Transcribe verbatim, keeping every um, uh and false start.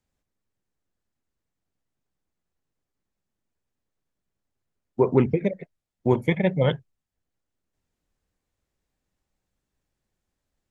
و- والفكره والفكره كمان.